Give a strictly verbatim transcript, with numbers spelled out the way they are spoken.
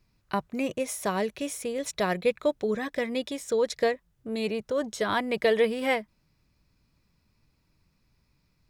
अपने इस साल के सेल्स टारगेट को पूरा करने की सोचकर मेरी तो जान निकल रही है।